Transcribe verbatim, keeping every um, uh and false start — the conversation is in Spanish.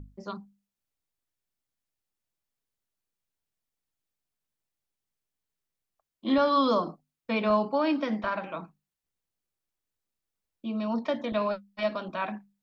Eso. Lo dudo, pero puedo intentarlo. Si me gusta, te lo voy a contar.